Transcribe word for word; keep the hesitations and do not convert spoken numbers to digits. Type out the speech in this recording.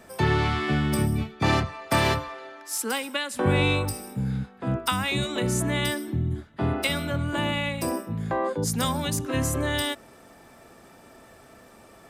Sleigh bells ring, are you listening? In the lane, snow is glistening.